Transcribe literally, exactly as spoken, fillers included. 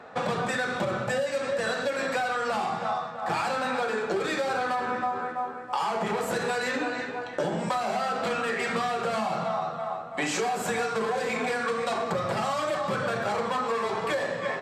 പത്തിനെ പ്രത്യേകം തിരഞ്ഞെടുക്കാനുള്ള കാരണങ്ങളിൽ ഒരു കാരണം ആ ദിവസങ്ങളിൽ ഉമ്മഹാത്തുൽ ഇബാദാത്ത് വിശ്വാസികൾ നിർവഹിക്കേണ്ടുന്ന പ്രധാനപ്പെട്ട കർമ്മങ്ങളൊക്കെ